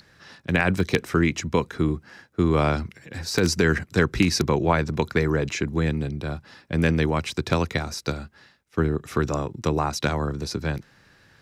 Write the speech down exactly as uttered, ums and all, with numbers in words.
an advocate for each book who who uh, says their their piece about why the book they read should win, and uh, and then they watch the telecast uh, for for the the last hour of this event.